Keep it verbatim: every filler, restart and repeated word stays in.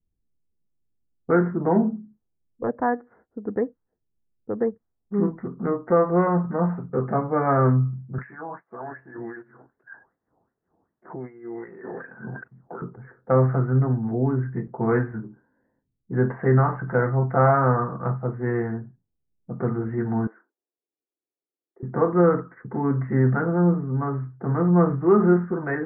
Oi, tudo bom? Boa tarde, tudo bem? Tudo bem. Hum. Tudo, eu tava, nossa, eu tava, eu tinha noção que hoje, eu tava fazendo música e coisa, e eu pensei, nossa, eu quero voltar a, a fazer, a produzir música. E toda, tipo, de mais ou menos umas, pelo menos umas duas vezes por mês